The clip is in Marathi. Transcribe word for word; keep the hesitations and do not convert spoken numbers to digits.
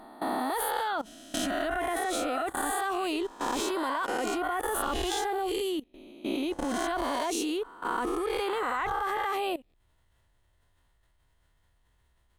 चित्रपटाचा शेवट असा होईल अशी मला अजिबातच अपेक्षा नव्हती. मी पुढच्या भागाची आतुरतेने वाट पाहत आहे.